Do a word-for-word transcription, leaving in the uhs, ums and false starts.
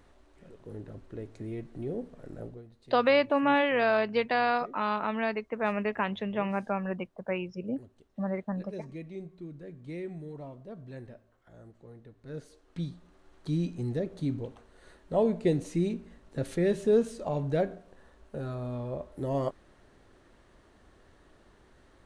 তবে তোমার যেটা আমরা দেখতে পাই, আমাদের কাঞ্চনজঙ্ঘা তো আমরা দেখতে পাই ইজিলি আমাদের এখান থেকে। Let us get into the game mode of the Blender. I am going to press P key in the keyboard. Now you can see the faces of that uh, no